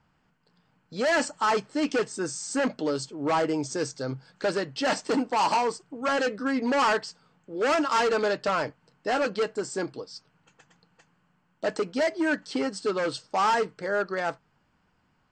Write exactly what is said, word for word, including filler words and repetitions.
Yes, I think it's the simplest writing system because it just involves red and green marks one item at a time. That'll get the simplest. But to get your kids to those five paragraph